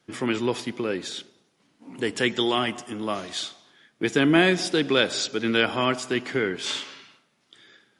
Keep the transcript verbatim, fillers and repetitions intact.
from his lofty place. They take delight in lies. With their mouths they bless, but in their hearts they curse.